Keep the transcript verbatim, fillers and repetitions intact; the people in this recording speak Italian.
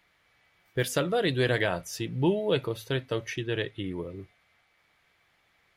Per salvare i due ragazzi, Boo è costretto a uccidere Ewell.